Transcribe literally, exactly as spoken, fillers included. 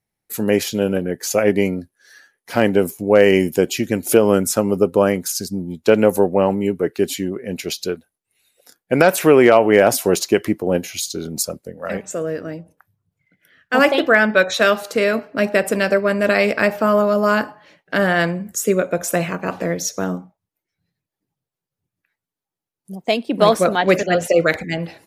information in an exciting kind of way that you can fill in some of the blanks and it doesn't overwhelm you, but gets you interested. And that's really all we ask for, is to get people interested in something, right? Absolutely. I well, like the Brown Bookshelf too. Like that's another one that I, I follow a lot. Um, see what books they have out there as well. Well, thank you both like what, so much. Which for ones they recommend?